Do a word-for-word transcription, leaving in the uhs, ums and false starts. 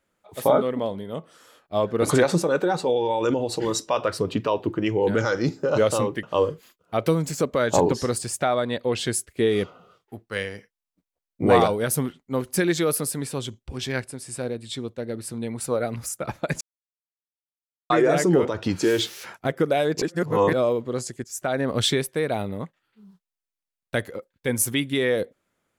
Asi Fakt? normálny, no. Ale proste... Ja som sa netriasol, ale nemohol som len spať, tak som čítal tú knihu o ja. behaní. Ja som ty... ale... A to som ti chcel povedať, že to proste stávanie o šestke je úplne... Wow, ja som... No celý život som si myslel, že bože, ja chcem si zariadiť život tak, aby som nemusel ráno vstávať. A ja ako, som bol taký tiež. Ako najväčšie... No. Alebo proste, keď vstanem o šiestej ráno, tak ten zvyk je